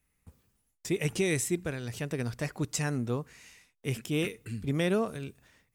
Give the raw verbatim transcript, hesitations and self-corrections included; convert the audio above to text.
Sí, hay que decir para la gente que nos está escuchando, es que primero el,